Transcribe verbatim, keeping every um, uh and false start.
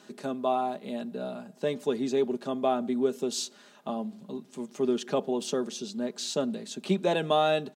to come by, and uh, thankfully he's able to come by and be with us um, for, for those couple of services next Sunday. So keep that in mind